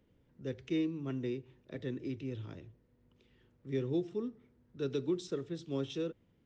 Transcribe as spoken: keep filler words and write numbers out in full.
that came Monday at an eight year high. We are hopeful that the good surface moisture